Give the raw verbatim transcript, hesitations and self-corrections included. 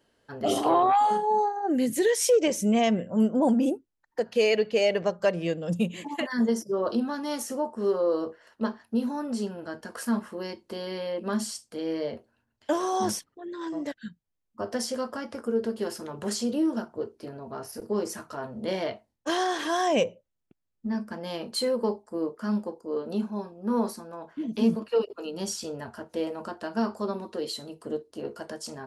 なんですけど。ああ、珍しいですね。もうみんながケール、ケールばっかり言うのに。そうなんですよ。今ね、すごく、まあ、日本人がたくさん増えてまして、ああ、なんかそうなんだ。私が帰ってくるときは、その母子留学っていうのがすごい盛んで、ああ、はい。なんかね、中国、韓国、日本のそのうんうん。英語教育に熱心な家庭の方が子供と一緒に来るっていう形なん